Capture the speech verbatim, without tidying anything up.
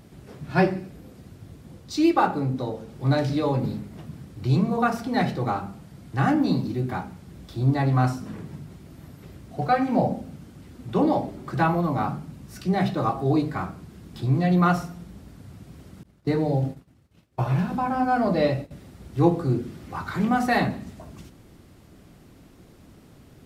はい、チーバくんと同じようにりんごが好きな人が何人いるか気になります。他にもどの果物が好きな人が多いか気になります。でもバラバラなのでよくわかりません。